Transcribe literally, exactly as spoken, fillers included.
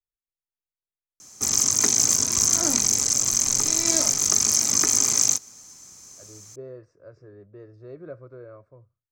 Elle est belle, ah, c'est belle. J'avais vu la photo la dernière fois.